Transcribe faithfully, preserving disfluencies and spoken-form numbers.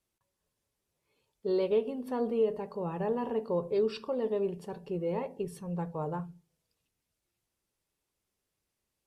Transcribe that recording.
Legegintzaldietako Aralarreko eusko legebiltzarkidea izandakoa da.